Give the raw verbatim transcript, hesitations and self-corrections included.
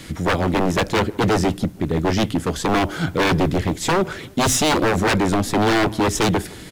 des pouvoirs organisateurs et des équipes pédagogiques et forcément euh, des directions. Ici, on voit des enseignants qui essayent de faire